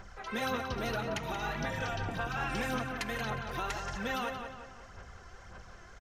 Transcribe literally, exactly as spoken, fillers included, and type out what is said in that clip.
मेरा मेरा भाई मेरा भाई मेरा मेरा भाई मेरा